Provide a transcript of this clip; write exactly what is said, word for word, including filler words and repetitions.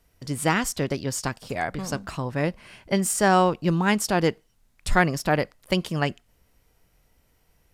a disaster that you're stuck here because mm. of COVID. And so your mind started turning, started thinking like,